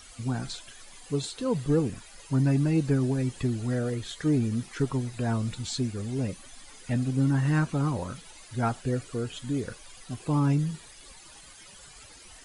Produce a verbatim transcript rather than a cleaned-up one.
west was still brilliant when they made their way to where a stream trickled down to Cedar Lake, and within a half hour got their first deer, a fine